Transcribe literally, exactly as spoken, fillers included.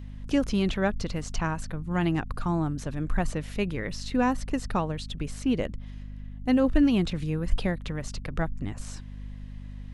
Gilty interrupted his task of running up columns of impressive figures to ask his callers to be seated, and opened the interview with characteristic abruptness.